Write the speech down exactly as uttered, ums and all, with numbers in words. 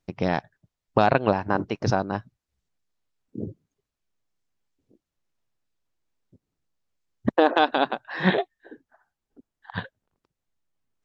kayak bareng lah nanti ke sana.